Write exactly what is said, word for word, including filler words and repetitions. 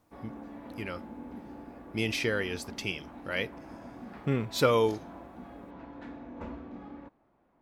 you know, me and Sherry as the team, right? Hmm. So